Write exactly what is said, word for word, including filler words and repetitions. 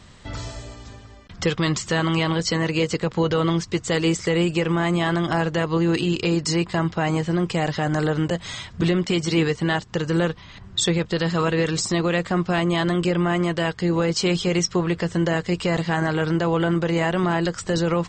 Türkmenistan'ın yangıç energetika pudo'nun spesialistleri Germaniyanın R W E A G kampanyasının kärhanalarında bilim tecrübesini arttırdılar. Şu heptede haber verilişine göre kampanyanın Germaniyadaki ve Çekiya Respublikasındaki kärhanalarında olan bir yarım aylık stajировка